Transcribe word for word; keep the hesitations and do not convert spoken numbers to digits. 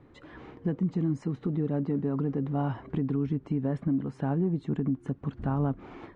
Zatim će nam se u studiju Radio Beograda dva pridružiti Vesna Milosavljević, urednica portala